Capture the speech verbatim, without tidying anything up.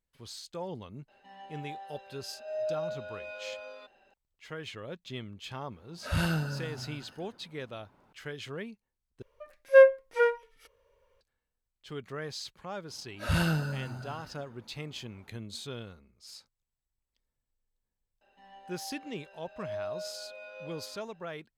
was stolen in the Optus data breach. Treasurer Jim Chalmers says he's brought together Treasury to address privacy and data retention concerns. The Sydney Opera House will celebrate